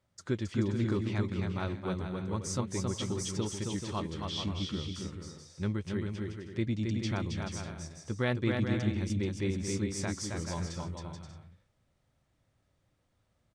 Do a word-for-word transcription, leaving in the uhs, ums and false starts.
It's good if you only go camping in mild weather when want something which will still fit your toddler. Number three. Baby D D Travel Mats. The brand Baby D D has made baby sleep sacks for a long time.